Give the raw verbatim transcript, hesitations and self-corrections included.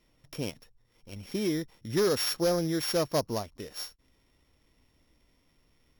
Can't. And here, you're a-swelling yourself up like this.